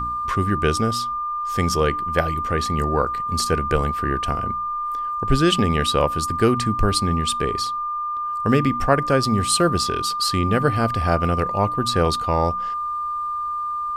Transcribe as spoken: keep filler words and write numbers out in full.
improve your business, things like value pricing your work instead of billing for your time, or positioning yourself as the go-to person in your space, or maybe productizing your services so you never have to have another awkward sales call